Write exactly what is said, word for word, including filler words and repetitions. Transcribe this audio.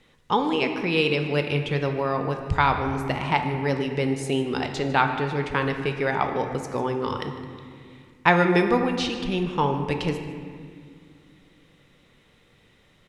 Only a creative would enter the world with problems that hadn't really been seen much, and doctors were trying to figure out what was going on. I remember when she came home because